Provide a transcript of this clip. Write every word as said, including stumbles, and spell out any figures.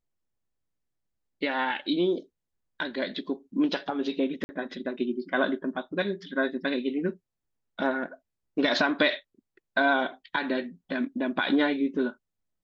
Ya ini agak cukup mencekam sih kayak gitu kan cerita kayak gini. Kalau di tempatku kan cerita-cerita kayak gini tuh eh, nggak sampai eh, ada dam- dampaknya gitu loh.